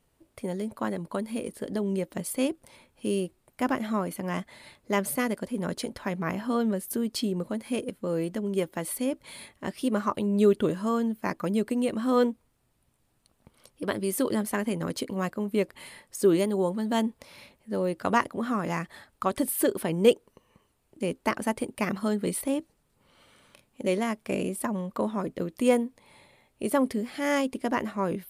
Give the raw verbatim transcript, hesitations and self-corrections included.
thì nó liên quan đến một quan hệ giữa đồng nghiệp và sếp. Thì các bạn hỏi rằng là làm sao để có thể nói chuyện thoải mái hơn và duy trì một quan hệ với đồng nghiệp và sếp à, khi mà họ nhiều tuổi hơn và có nhiều kinh nghiệm hơn. Thì bạn ví dụ làm sao có thể nói chuyện ngoài công việc, rủ đi ăn uống vân vân. Rồi có bạn cũng hỏi là có thật sự phải nịnh để tạo ra thiện cảm hơn với sếp. Đấy là cái dòng câu hỏi đầu tiên. Cái dòng thứ hai thì các bạn hỏi